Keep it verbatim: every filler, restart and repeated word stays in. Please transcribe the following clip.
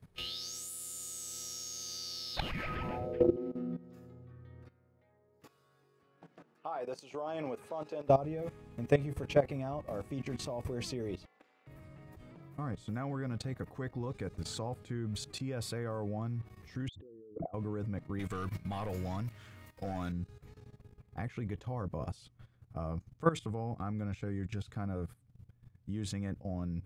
Hi, this is Ryan with Front End Audio, and thank you for checking out our featured software series. Alright, so now we're going to take a quick look at the Softubes T S A R one True Stereo Algorithmic Reverb Model one on actually Guitar Bus. Uh, first of all, I'm going to show you just kind of using it on